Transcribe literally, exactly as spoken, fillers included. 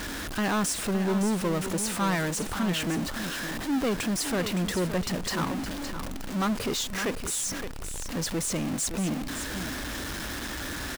I asked for the removal of this friar as a punishment, and they transferred him to a better town. Monkish tricks, as we say in Spain.